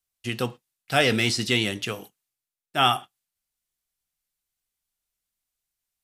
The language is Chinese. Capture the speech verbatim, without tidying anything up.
其实都他也没时间研究。那